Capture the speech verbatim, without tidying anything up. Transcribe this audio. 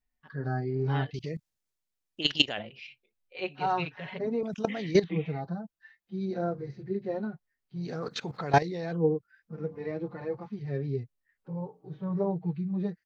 कढ़ाई, हाँ हाँ, ठीक है। एक ही कढ़ाई। एक हाँ, गिफ्ट, एक कढ़ाई। नहीं नहीं, मतलब मैं ये सोच रहा था कि बेसिकली क्या है ना, कि अ, जो कढ़ाई है यार वो, मतलब मेरे यहाँ जो कढ़ाई है वो काफी हैवी है, तो उसमें मतलब कुकिंग मुझे